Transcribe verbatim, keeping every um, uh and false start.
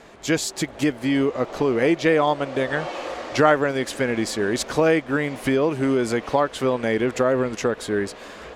just to give you a clue. A J Allmendinger, driver in the Xfinity Series. Clay Greenfield, who is a Clarksville native, driver in the Truck Series.